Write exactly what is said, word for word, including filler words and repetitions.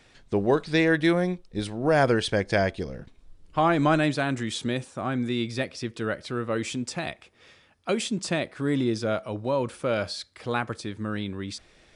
The work they are doing is rather spectacular. Hi, my name's Andrew Smith. I'm the Executive Director of Ocean Tech. Ocean Tech really is a, a world-first collaborative marine research.